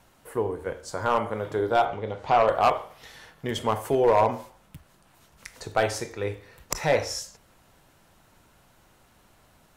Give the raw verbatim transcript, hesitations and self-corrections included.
floor with it. So how I'm going to do that, I'm going to power it up and use my forearm to basically test